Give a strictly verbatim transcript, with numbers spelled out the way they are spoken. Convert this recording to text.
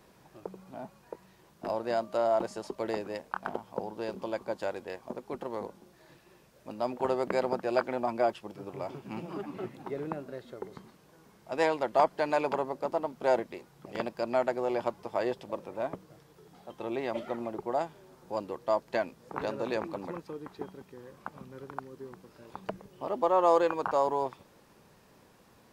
ಅವ್ರದ್ದೇ ಅಂತ R S S ಪಡೆ ಇದೆ, ಅವ್ರದ್ದೇ ಅಂತ ಲೆಕ್ಕಾಚಾರ ಇದೆ, ಅದಕ್ಕೆ ಕೊಟ್ಟಿರ್ಬೇಕು. ಮತ್ತು ನಮ್ಗೆ ಕೊಡಬೇಕಾದ್ರೆ ಮತ್ತೆ ಎಲ್ಲ ಕಡೆ ಹಂಗೆ ಹಾಕ್ಸ್ಬಿಡ್ತಿದ್ರಲ್ಲ. ಅದೇ ಹೇಳ್ದೆ, ಟಾಪ್ ಟೆನ್ನಲ್ಲಿ ಬರಬೇಕಂತ ನಮ್ಮ ಪ್ರಯಾರಿಟಿ. ಏನು ಕರ್ನಾಟಕದಲ್ಲಿ ಹತ್ತು ಹೈಯೆಸ್ಟ್ ಬರ್ತದೆ, ಅದರಲ್ಲಿ ಎಮ್ ಕನ್ಮಡಿ ಕೂಡ ಒಂದು ಟಾಪ್ ಟೆನ್ ಟೆನ್ದಲ್ಲಿ ಎಮ್ ಕನ್ಮಡಿ. ಅವರ ಬರೋರು ಅವ್ರೇನು ಮತ್ತು ಅವರು